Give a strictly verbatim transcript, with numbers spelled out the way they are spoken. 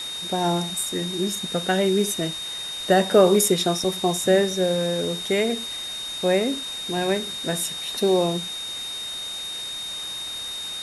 Bah, c'est oui, c'est pas pareil, oui, c'est d'accord, oui, c'est chansons françaises, heu, OK. Ouais, ouais, ouais, bah, c'est plutôt, heu